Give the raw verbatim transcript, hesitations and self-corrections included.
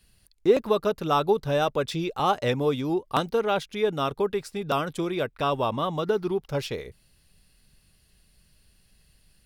એક વખત લાગુ થયા પછી આ એમઓયુ આંતરરાષ્ટ્રીય નાર્કોટિક્સની દાણચોરી અટકાવવામાં મદદરૂપ થશે.